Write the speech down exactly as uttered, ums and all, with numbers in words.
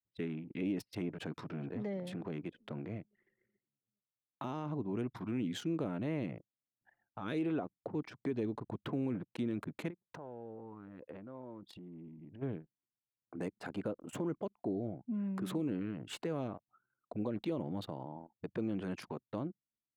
제이, 에이에스제이로 저희 부르는데 그 네. 친구가 얘기해 줬던 게 아 하고 노래를 부르는 이 순간에 아이를 낳고 죽게 되고 그 고통을 느끼는 그 캐릭터의 에너지를 내 자기가 손을 뻗고 그 음. 손을 시대와 공간을 뛰어넘어서 몇백 년 전에 죽었던